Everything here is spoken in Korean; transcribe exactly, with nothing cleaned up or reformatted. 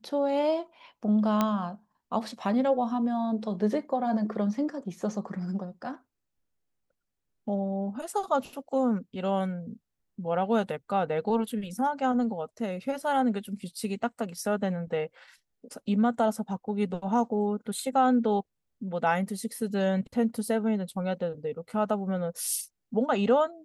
초에 뭔가 아홉 시 반이라고 하면 더 늦을 거라는 그런 생각이 있어서 그러는 걸까? 어, 회사가 조금 이런, 뭐라고 해야 될까? 내고를 좀 이상하게 하는 것 같아. 회사라는 게 좀 규칙이 딱딱 있어야 되는데, 입맛 따라서 바꾸기도 하고, 또 시간도 뭐 나인 to 식스든 텐 to 세븐이든 정해야 되는데, 이렇게 하다 보면은 뭔가 이런